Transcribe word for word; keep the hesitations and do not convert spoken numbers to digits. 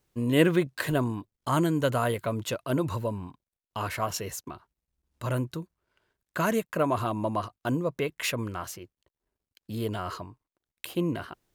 निर्विघ्नं आनन्ददायकं च अनुभवम् आशासे स्म, परन्तु कार्यक्रमः मम अन्वपेक्षं नासीत्, येनाहं खिन्नः।